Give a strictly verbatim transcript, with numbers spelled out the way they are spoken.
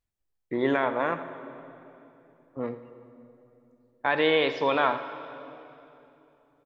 पीला ना। हम्म। अरे सोना।